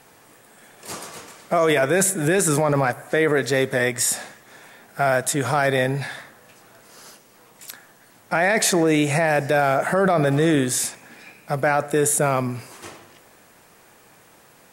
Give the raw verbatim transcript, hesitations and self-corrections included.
Oh yeah, this this is one of my favorite JPEGs uh, to hide in. I actually had uh, heard on the news about this um,